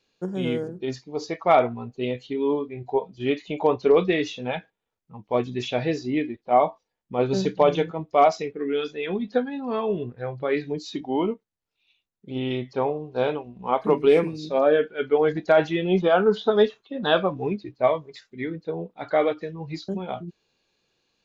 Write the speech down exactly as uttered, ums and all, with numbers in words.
E Aham. desde que você, claro, mantenha aquilo enco- do jeito que encontrou, deixe, né? Não pode deixar resíduo e tal. Mas você pode Aham. acampar sem problemas nenhum e também não é um, é um país muito seguro. E então, né, não há Sim, problema. sim. Só é, é bom evitar de ir no inverno justamente porque neva muito e tal, é muito frio, então acaba tendo um risco maior.